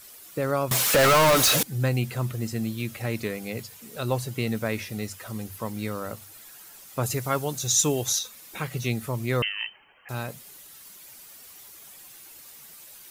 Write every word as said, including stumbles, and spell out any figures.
There are there aren't many companies in the U K doing it. A lot of the innovation is coming from Europe. But if I want to source packaging from Europe, uh,